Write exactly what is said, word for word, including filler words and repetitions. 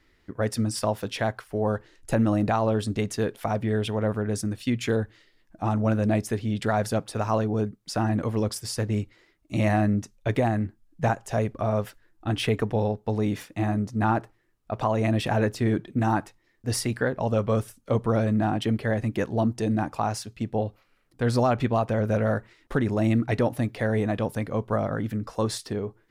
He writes himself a check for ten million dollars and dates it five years or whatever it is in the future on one of the nights that he drives up to the Hollywood sign, overlooks the city. And again, that type of unshakable belief and not a Pollyannish attitude, not The Secret, although both Oprah and uh, Jim Carrey, I think, get lumped in that class of people. There's a lot of people out there that are pretty lame. I don't think Carrey and I don't think Oprah are even close to